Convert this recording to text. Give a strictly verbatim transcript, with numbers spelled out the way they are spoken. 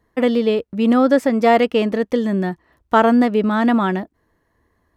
അറബിക്കടലിലെ വിനോദസഞ്ചാര കേന്ദ്രത്തിൽനിന്ന് പറന്ന വിമാനമാണ്